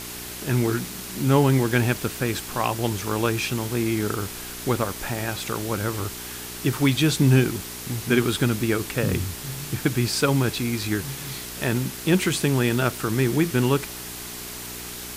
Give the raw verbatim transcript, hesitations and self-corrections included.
and we're knowing we're going to have to face problems relationally or with our past or whatever, if we just knew mm-hmm. that it was going to be okay, mm-hmm. it would be so much easier. And interestingly enough for me, we've been looking,